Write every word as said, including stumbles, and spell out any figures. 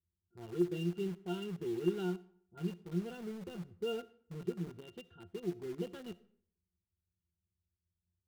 हांवें बँकेन पांय दवरला आनी पंदरा मिनटां भितर म्हज्या भुरग्याचें खातें उगडलें ताणें.